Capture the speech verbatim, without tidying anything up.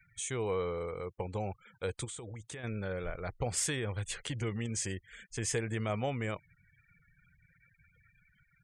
sur euh, pendant euh, tout ce week-end, euh, la, la pensée, on va dire, qui domine, c'est, c'est celle des mamans, mais